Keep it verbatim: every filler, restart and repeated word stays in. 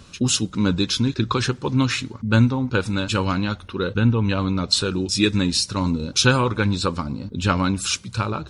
usług medycznych tylko się podnosiła. Będą pewne działania, które będą miały na celu z jednej strony przeorganizowanie działań w szpitalach,